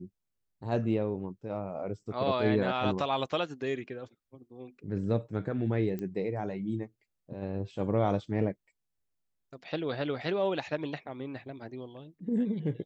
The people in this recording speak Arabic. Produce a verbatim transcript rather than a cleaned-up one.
هاديه ومنطقه اه ارستقراطيه يعني حلوه. طلع على طلعت الدائري كده برضه ممكن. بالظبط، مكان مميز، الدائري على يمينك، آه، الشبراوي على شمالك. طب حلو حلو حلو قوي الاحلام اللي احنا عاملين نحلمها دي والله يعني.